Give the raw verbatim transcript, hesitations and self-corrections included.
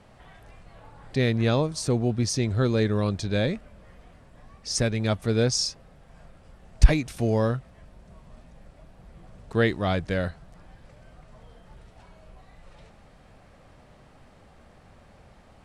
Danielle, so we'll be seeing her later on today. Setting up for this. Tight four. Great ride there.